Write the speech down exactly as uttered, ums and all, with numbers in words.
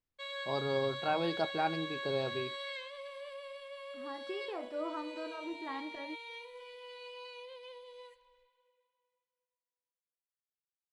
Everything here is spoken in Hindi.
और ट्रैवल का प्लानिंग भी करें अभी। हाँ ठीक है, तो हम दोनों अभी प्लान कर